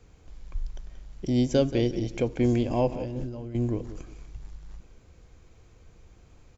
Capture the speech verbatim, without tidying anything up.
Elizabeth IS dropping Me off At Lornie Road